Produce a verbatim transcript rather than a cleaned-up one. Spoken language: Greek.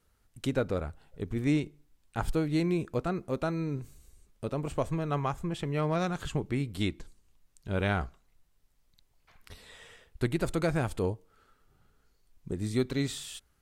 Κοίτα τώρα, επειδή αυτό βγαίνει όταν, όταν, όταν προσπαθούμε να μάθουμε σε μια ομάδα να χρησιμοποιεί Git. Ωραία. Το Git αυτό καθε αυτό, με τις δύο-τρεις